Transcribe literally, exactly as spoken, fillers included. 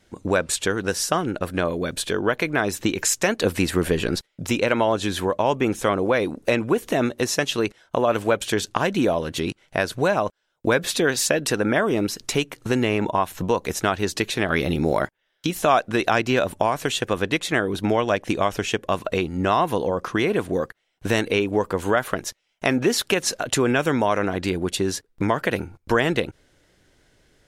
Webster, the son of Noah Webster, recognized the extent of these revisions. The etymologies were all being thrown away, and with them, essentially, a lot of Webster's ideology as well. Webster said to the Merriams, take the name off the book. It's not his dictionary anymore. He thought the idea of authorship of a dictionary was more like the authorship of a novel or a creative work than a work of reference. And this gets to another modern idea, which is marketing, branding.